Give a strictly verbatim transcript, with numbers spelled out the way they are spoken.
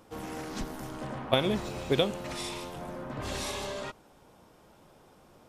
Finally, we're done.